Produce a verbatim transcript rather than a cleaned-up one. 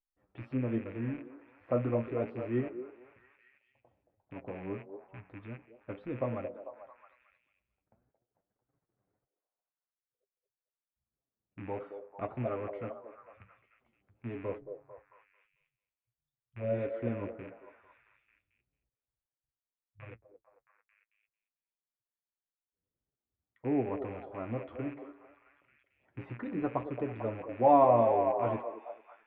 Piscine avec grille, salle de bain privatisée, donc en gros, je vais te dire. La piscine est pas mal. Bof. Après on a la voiture. Mais bof. Ouais, flemme un peu. Oh, attends, on a trouvé un autre truc. Mais c'est que des appartements bizarrement. Waouh! Ah, j'ai